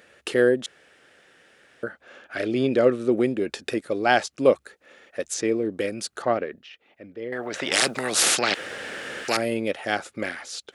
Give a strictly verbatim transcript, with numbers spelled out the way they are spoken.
carriage. I leaned out of the window to take a last look at Sailor Ben's cottage, and there was the Admiral's flag flying at half-mast.